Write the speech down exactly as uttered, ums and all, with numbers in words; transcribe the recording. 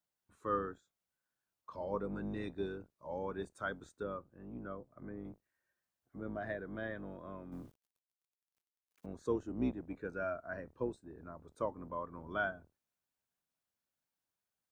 first, called him a nigga, all this type of stuff. And, you know, I mean, I remember I had a man on um on social media because I, I had posted it and I was talking about it on live.